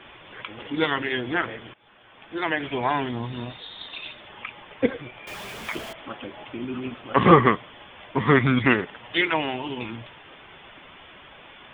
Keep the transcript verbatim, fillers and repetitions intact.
You look at me in now. You're gonna make it so long, you know. You know,